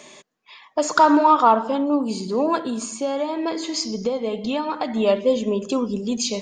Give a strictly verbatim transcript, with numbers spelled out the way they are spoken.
Aseqqamu aɣerfan n ugezdu yessaram s usebddad-agi ad d-yerr tajmilt i ugellid Cafcaf.